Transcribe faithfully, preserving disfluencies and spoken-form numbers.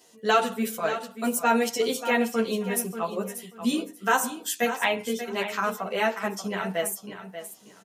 lautet wie folgt. Und zwar möchte ich gerne von Ihnen wissen, Frau Rutz, wie, was schmeckt eigentlich in der K V R-Kantine am besten?